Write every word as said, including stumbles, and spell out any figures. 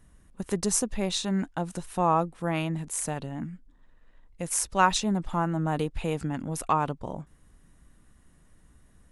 With the dissipation of the fog, rain had set in. Its splashing upon the muddy pavement was audible.